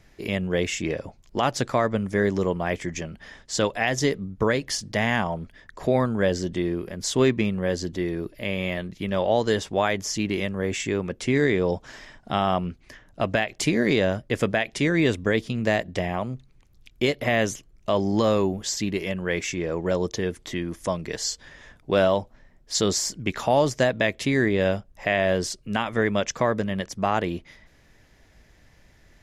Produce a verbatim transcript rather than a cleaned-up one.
in ratio. Lots of carbon, very little nitrogen. So as it breaks down corn residue and soybean residue and, you know, all this wide C to N ratio material, um, a bacteria, if a bacteria is breaking that down, it has a low C to N ratio relative to fungus. Well, so because that bacteria has not very much carbon in its body,